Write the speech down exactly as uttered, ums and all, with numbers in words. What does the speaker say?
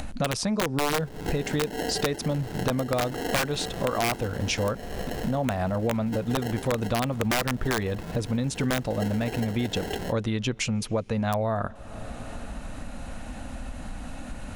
Not a single ruler, patriot, statesman, demagogue, artist, or author, in short, no man or woman that lived before the dawn of the modern period has been instrumental in the making of Egypt, or the Egyptians what they now are.